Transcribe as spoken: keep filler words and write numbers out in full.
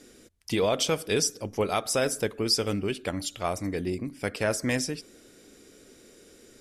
Die Ortschaft ist, obwohl abseits der grösseren Durchgangsstrassen gelegen, verkehrsmässig